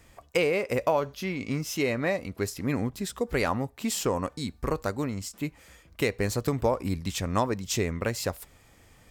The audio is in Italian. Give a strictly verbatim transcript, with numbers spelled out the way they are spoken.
E, e oggi insieme, in questi minuti, scopriamo chi sono i protagonisti che, pensate un po', il diciannove dicembre si, aff-